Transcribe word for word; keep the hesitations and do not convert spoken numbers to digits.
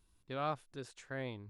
Get off this train.